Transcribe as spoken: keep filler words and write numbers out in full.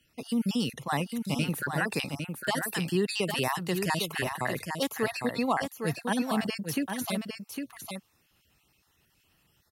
you need, like paying for parking. That's the beauty of the Active Cashback Card. It's right where you are, with unlimited two percent